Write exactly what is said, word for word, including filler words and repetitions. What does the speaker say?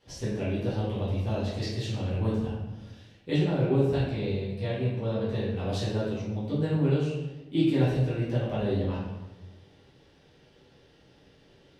centralitas automatizadas, que es que es una vergüenza. Es una vergüenza que, que alguien pueda meter en la base de datos un montón de números y que la centralita no pare de llamar.